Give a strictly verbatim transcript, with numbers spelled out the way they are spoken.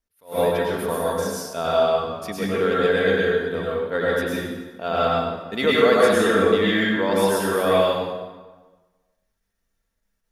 Full major performance. Um, seems like they're in there, they're, you know, very good team. Um, then you go to right zero, new roster from